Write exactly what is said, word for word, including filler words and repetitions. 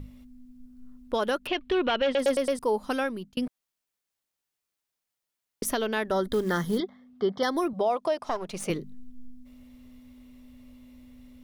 পদক্ষেপটোৰ বাবে কৌশলৰ মিটিং পৰিচালনাৰ দলটো নাহিল তেতিয়া মোৰ বৰকৈ খং উঠিছিল।